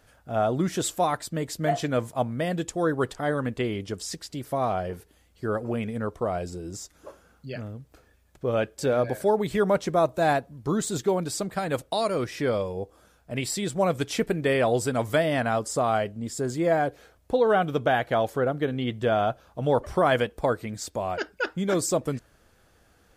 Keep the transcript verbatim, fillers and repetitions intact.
Uh, Lucius Fox makes mention of a mandatory retirement age of sixty-five here at Wayne Enterprises. Yeah. Uh, but uh, before we hear much about that, Bruce is going to some kind of auto show, and he sees one of the Chippendales in a van outside, and he says, yeah, pull around to the back, Alfred. I'm going to need uh, a more private parking spot. He knows something.